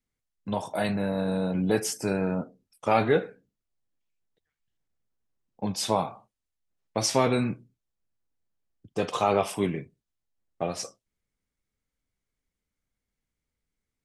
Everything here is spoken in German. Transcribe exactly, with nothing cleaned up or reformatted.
Noch eine letzte Frage. Und zwar, was war denn der Prager Frühling? War das